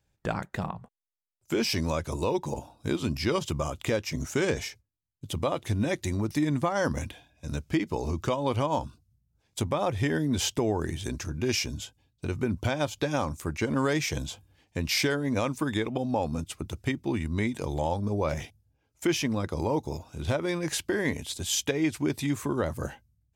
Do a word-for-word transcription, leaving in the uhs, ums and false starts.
dot com. Fishing like a local isn't just about catching fish. It's about connecting with the environment and the people who call it home. It's about hearing the stories and traditions that have been passed down for generations and sharing unforgettable moments with the people you meet along the way. Fishing like a local is having an experience that stays with you forever.